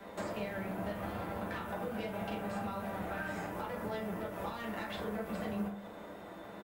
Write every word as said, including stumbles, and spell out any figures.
Scary that a couple will be able to keep a smile on their face. I don't believe it, but I'm actually representing